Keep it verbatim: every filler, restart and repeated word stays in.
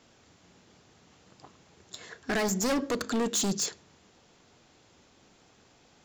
раздел подключить